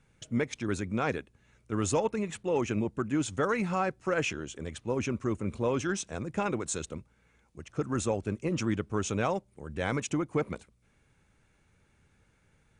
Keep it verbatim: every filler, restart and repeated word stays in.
mixture is ignited. The resulting explosion will produce very high pressures in explosion-proof enclosures and the conduit system, which could result in injury to personnel or damage to equipment.